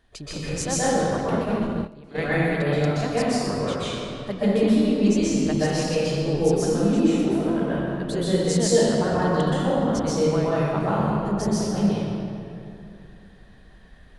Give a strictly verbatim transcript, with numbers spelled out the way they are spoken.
nineteen twenty-seven, the American Atomic Corporation had been keenly busy investigating rules of unusual phenomena observed in certain abandoned homes in Wyoming Valley, Pennsylvania.